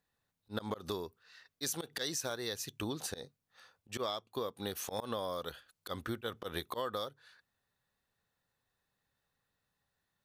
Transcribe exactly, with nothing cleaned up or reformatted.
number دو، اس میں کئی سارے ایسے ٹولز ہیں جو آپ کو اپنے فون اور کمپیوٹر پر ریکارڈ اور